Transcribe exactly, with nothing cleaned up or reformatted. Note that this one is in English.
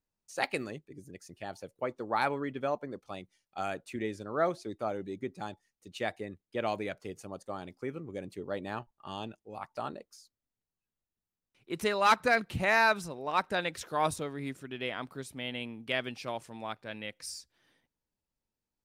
Secondly, because the Knicks and Cavs have quite the rivalry developing. They're playing uh, two days in a row, so we thought it would be a good time to check in, get all the updates on what's going on in Cleveland. We'll get into it right now on Locked On Knicks. It's a Locked On Cavs, Locked On Knicks crossover here for today. I'm Chris Manning, Gavin Shaw from Locked On Knicks.